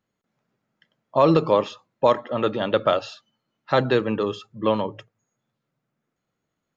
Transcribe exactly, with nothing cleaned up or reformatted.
All the cars parked under the underpass had their windows blown out.